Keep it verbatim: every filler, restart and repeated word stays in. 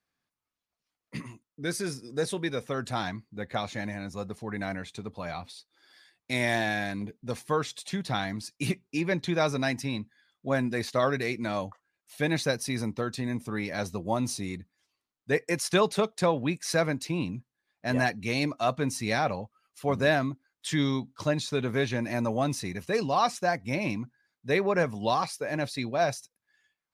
this is this will be the third time that Kyle Shanahan has led the 49ers to the playoffs. And the first two times, even two thousand nineteen, when they started eight and oh, finished that season thirteen and three as the one seed, they, it still took till week seventeen and yeah. that game up in Seattle for mm-hmm. them to clinch the division and the one seed. If they lost that game, they would have lost the N F C West.